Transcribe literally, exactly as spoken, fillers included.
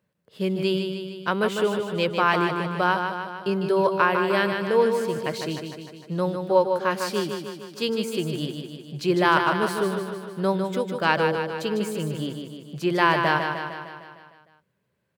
ꯍꯤꯟꯗꯤ ꯑꯃꯁꯨꯡ ꯅꯦꯄꯥꯂꯤꯒꯨꯝꯕ ꯏꯟꯗꯣ ꯑꯥꯔꯤꯌꯥꯟ ꯂꯣꯜꯁꯤꯡ ꯑꯁꯤ ꯅꯣꯡꯄꯣꯛ ꯈꯥꯁꯤ ꯆꯤꯡꯁꯤꯡꯒꯤ ꯖꯤꯂꯥ ꯑꯃꯁꯨꯡ ꯅꯣꯡꯆꯨꯞ ꯒꯥꯔꯣ ꯆꯤꯡꯁꯤꯡꯒꯤ ꯖꯤꯂꯥꯗ